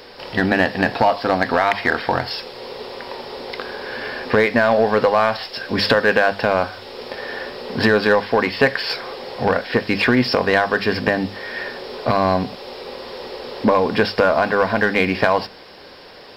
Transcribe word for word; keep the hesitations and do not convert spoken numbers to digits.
your minute, and it plots it on the graph here for us. Right now, over the last, we started at uh, zero zero forty-six, we're at fifty-three, so the average has been um, well, just uh, under one hundred eighty thousand.